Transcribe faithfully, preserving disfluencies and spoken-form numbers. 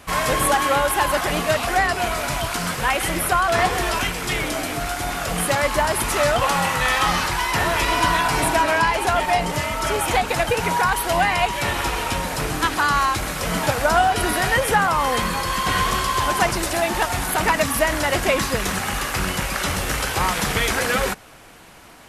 Looks like Rose has a pretty good grip. Nice and solid. Sarah does too. She's got her eyes open. She's taking a peek across the way. Haha. But Rose is in the zone. Looks like she's doing some kind of Zen meditation.